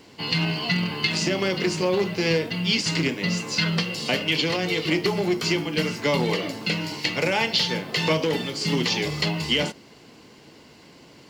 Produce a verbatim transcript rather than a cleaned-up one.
Вся моя пресловутая искренность от нежелания придумывать тему для разговора. Раньше в подобных случаях я...